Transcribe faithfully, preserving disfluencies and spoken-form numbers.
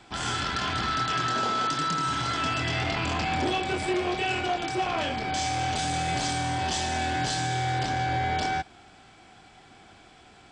Love to see you again another time.